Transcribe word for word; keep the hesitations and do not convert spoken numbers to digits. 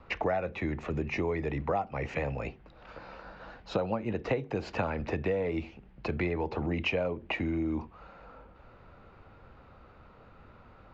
gratitude for the joy that he brought my family. So I want you to take this time today to be able to reach out to